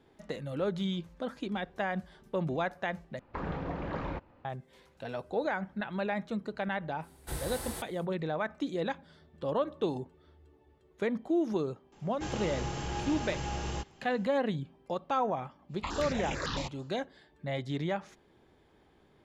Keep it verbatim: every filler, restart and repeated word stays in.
teknologi, perkhidmatan, pembuatan dan kalau korang nak melancong ke Kanada, antara tempat yang boleh dilawati ialah Toronto, Vancouver, Montreal, Quebec, Calgary, Ottawa, Victoria dan juga Nigeria.